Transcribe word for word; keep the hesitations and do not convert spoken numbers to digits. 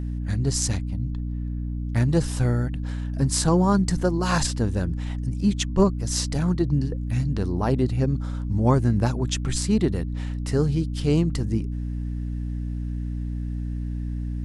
and a second, and a third, and so on to the last of them, and each book astounded and delighted him more than that which preceded it, till he came to the